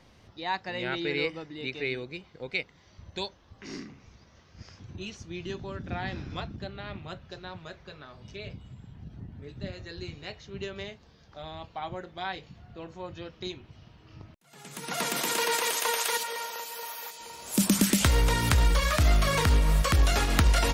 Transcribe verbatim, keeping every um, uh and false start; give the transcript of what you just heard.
क्या करेंगे यहाँ पे ये दिख रही होगी। ओके, तो इस वीडियो को ट्राई मत करना मत करना मत करना। ओके, मिलते हैं जल्दी नेक्स्ट वीडियो में, पावर्ड बाय तोड़फोड़ जो टीम।